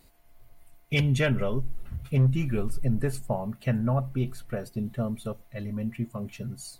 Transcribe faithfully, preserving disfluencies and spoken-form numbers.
In general, integrals in this form cannot be expressed in terms of elementary functions.